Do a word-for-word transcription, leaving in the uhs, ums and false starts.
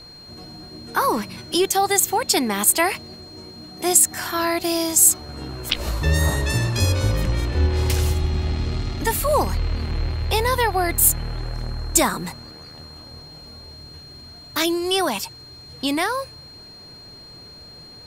Oh, you told his fortune, Master. This card is... the Fool. In other words, dumb. I knew it. You know,